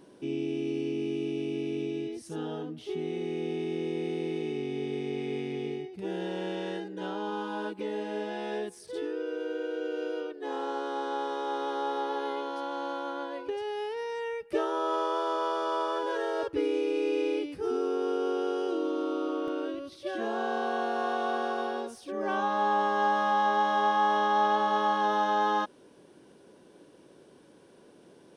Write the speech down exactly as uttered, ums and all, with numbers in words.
Eat some chicken nuggets tonight. They're gonna be cooked just right.